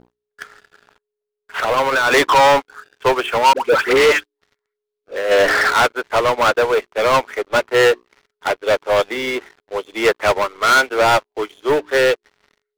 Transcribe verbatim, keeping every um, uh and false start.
سلام علیکم، صبح شما بخیر. عرض سلام و ادب و احترام خدمت حضرت عالی مجری توانمند و خوش‌ذوق